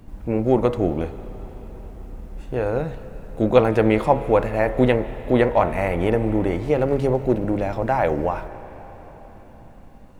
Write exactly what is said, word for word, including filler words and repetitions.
มึงพูดก็ถูกเลยเฮ้ยกูกำลังจะมีครอบครัวแท้ๆกูยังกูยังอ่อนแออย่างนี้เลยมึงดูดิเฮียแล้วมึงคิดว่ากูจะดูแลเขาได้หรอวะ